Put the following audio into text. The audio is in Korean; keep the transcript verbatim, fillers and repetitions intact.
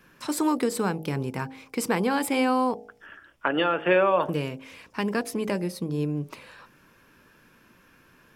서승호 교수와 함께합니다. 교수님 안녕하세요. 안녕하세요. 네, 반갑습니다, 교수님.